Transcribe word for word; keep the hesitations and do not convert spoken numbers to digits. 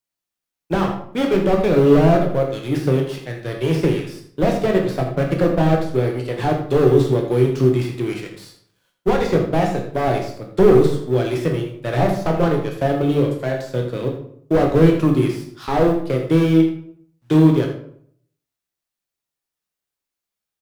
Now, we've been talking a lot about the research and the naysayers. Let's get into some practical parts where we can help those who are going through these situations. What is your best advice for those who are listening that have someone in their family or friend circle who are going through this? How can they do their